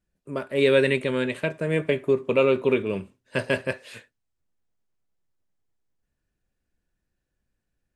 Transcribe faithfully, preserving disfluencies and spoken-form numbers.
Va- ella va a tener que manejar también para incorporarlo al currículum.